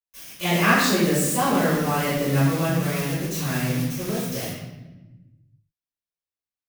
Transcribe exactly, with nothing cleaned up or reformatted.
And actually the seller wanted the number one brand at the time to list it.